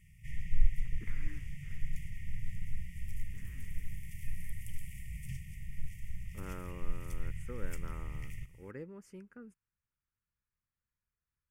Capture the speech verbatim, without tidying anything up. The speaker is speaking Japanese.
あー、そうやな。俺も新幹